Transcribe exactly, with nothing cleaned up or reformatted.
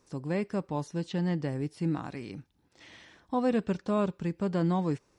veka posvećene Devici Mariji. Ovaj repertoar pripada novoj